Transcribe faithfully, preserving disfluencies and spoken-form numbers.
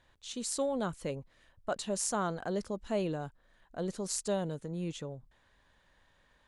She saw nothing but her son, a little paler, a little sterner than usual.